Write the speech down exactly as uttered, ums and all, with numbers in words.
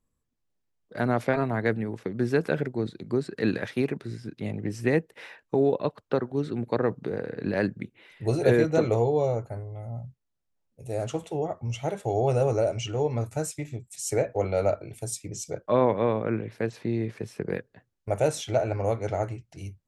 انا فعلا عجبني، وف- بالذات اخر جزء، الجزء الاخير بز... يعني بالذات هو اكتر جزء مقرب آه، لقلبي. الجزء آه، الاخير ده طب. اللي هو كان، يعني شفته هو- مش عارف هو هو ده ولا لا، مش اللي هو ما فاز فيه في في السباق، ولا لا اللي فاز فيه بالسباق؟ اه اه اللي فاز فيه في السباق. ما فازش، لا لما الراجل قعد يت-